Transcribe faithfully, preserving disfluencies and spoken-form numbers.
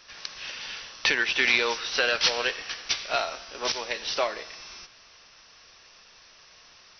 Tuner Studio setup on it, uh, and we'll go ahead and start it.